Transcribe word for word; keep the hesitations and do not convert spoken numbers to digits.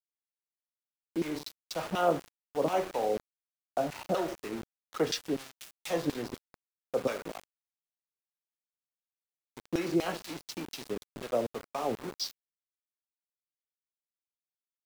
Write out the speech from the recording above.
is to have what I call a healthy Christian pessimism about life. Ecclesiastes teaches us to develop a balance